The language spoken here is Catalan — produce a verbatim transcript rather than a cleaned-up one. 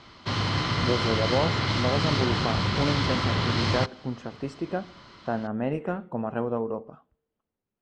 Des de llavors va desenvolupar una intensa activitat concertística tant a Amèrica com arreu d'Europa.